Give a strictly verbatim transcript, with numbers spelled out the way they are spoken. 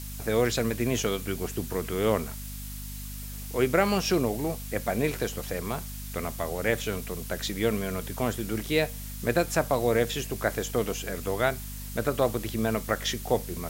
θεώρησαν με την είσοδο του εικοστού πρώτου αιώνα. Ο Ιμπράμ Σούνογλου επανήλθε στο θέμα των απαγορεύσεων των ταξιδιών μειονοτικών στην Τουρκία μετά τις απαγορεύσεις του καθεστώτος Ερντογάν μετά το αποτυχημένο πραξικόπημα